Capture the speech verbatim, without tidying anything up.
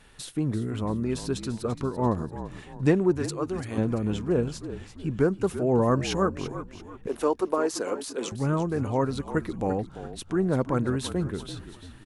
his fingers on the assistant's upper arm. Then, with his other hand on his wrist, he bent the forearm sharply and felt the biceps, as round and hard as a cricket ball, spring up under his fingers.